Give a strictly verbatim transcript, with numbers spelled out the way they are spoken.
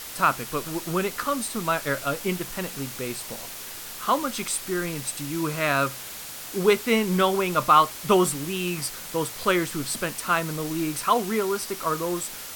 topic, but w when it comes to my uh, independent league baseball, how much experience do you have within knowing about those leagues, those players who have spent time in the leagues? How realistic are those